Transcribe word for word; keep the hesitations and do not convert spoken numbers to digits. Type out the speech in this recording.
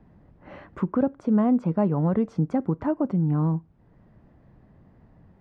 부끄럽지만 제가 영어를 진짜 못하거든요.